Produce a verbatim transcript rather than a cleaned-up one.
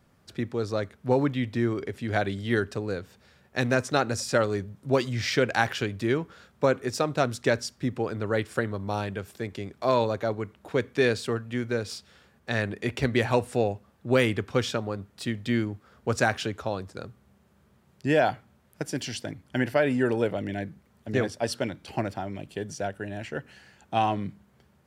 people is like, what would you do if you had a year to live? And that's not necessarily what you should actually do, but it sometimes gets people in the right frame of mind of thinking, oh, like I would quit this or do this. And it can be a helpful way to push someone to do what's actually calling to them. Yeah, that's interesting. I mean, if I had a year to live, I mean, I, I mean, yeah. I, I spend a ton of time with my kids, Zachary and Asher. Um,